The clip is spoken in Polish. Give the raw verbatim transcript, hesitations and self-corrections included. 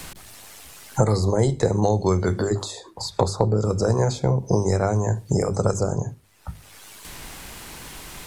Rozmaite mogłyby być sposoby rodzenia się, umierania i odradzania.